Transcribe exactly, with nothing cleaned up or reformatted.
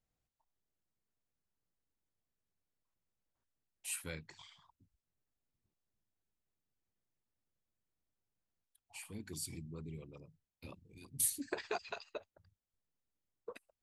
مش فاكر. مش فاكر صحيت بدري ولا لا.